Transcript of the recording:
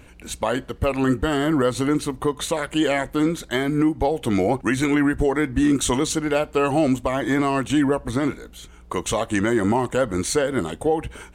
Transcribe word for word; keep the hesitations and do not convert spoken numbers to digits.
Despite the peddling ban, residents of Coxsackie, Athens, and New Baltimore recently reported being solicited at their homes by N R G representatives. Coxsackie Mayor Mark Evans said, and I quote,